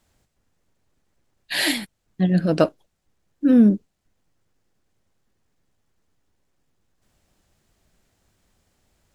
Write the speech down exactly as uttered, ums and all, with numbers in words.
なるほど。うん。